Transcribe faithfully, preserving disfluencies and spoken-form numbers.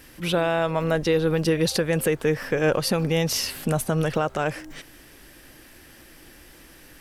Że mam nadzieję, że będzie jeszcze więcej tych osiągnięć w następnych latach.